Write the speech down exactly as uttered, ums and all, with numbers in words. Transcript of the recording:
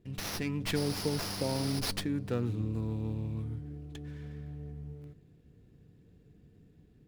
and sing joyful songs to the Lord.